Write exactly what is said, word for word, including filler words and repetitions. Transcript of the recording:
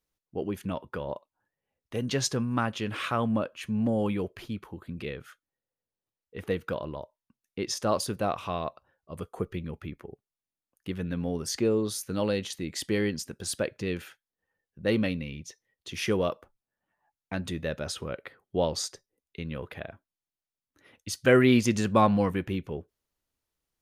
what we've not got, then just imagine how much more your people can give if they've got a lot. It starts with that heart of equipping your people, giving them all the skills, the knowledge, the experience, the perspective that they may need to show up and do their best work whilst in your care. It's very easy to demand more of your people.